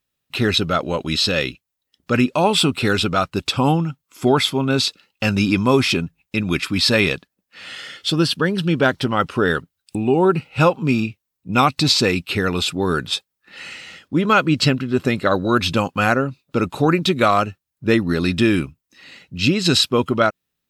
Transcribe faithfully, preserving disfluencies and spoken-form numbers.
cares about what we say, but He also cares about the tone, forcefulness, and the emotion in which we say it. So this brings me back to my prayer. Lord, help me not to say careless words. We might be tempted to think our words don't matter, but according to God, they really do. Jesus spoke about